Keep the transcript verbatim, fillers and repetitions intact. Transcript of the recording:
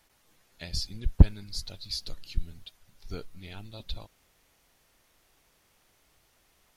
As independent studies document, the Neanderthal